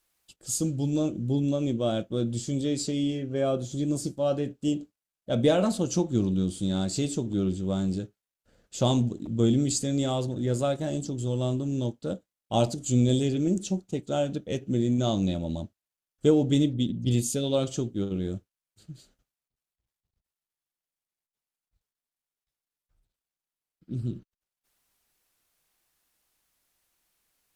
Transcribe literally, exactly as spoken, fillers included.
kısım bundan, bundan ibaret. Böyle düşünce şeyi veya düşünceyi nasıl ifade ettiğin. Ya bir yerden sonra çok yoruluyorsun ya. Şey çok yorucu bence. Şu an bölüm işlerini yazma, yazarken en çok zorlandığım nokta artık cümlelerimin çok tekrar edip etmediğini anlayamamam. Ve o beni bi- bilişsel olarak çok yoruyor.